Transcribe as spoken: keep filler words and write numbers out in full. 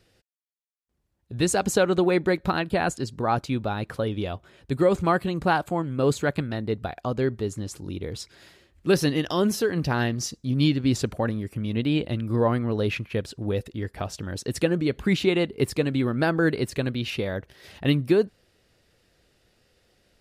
This episode of the Wavebreak Podcast is brought to you by Klaviyo, the growth marketing platform most recommended by other business leaders. Listen, in uncertain times, you need to be supporting your community and growing relationships with your customers. It's going to be appreciated, it's going to be remembered, it's going to be shared. And in good